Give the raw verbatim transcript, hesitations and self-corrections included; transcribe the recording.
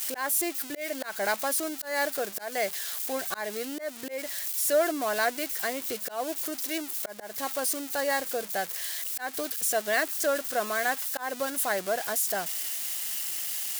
Classic blade लांकडापासून तयार करताले, पूण आर्विल्ले ब्लेड चड मोलादीक आनी टिकाऊ कृत्रीम पदार्थापासून तयार करतात. तातूंत सगळ्यांत चड प्रमाणांत कार्बन फायबर आसता.